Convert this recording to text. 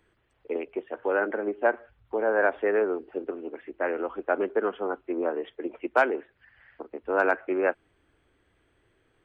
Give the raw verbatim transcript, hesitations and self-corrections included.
eh, que se puedan realizar fuera de la sede de un centro universitario. Lógicamente no son actividades principales, porque toda la actividad